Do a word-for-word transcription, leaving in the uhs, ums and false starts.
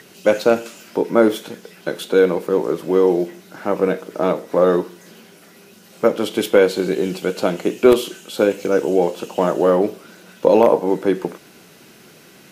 better, but most external filters will have an outflow that just disperses it into the tank. It does circulate the water quite well, but a lot of other people